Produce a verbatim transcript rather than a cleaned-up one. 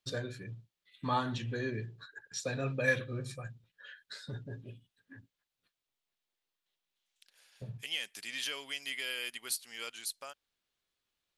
selfie, mangi, bevi, stai in albergo, che fai? E niente, ti dicevo quindi che di questo mio viaggio in Spagna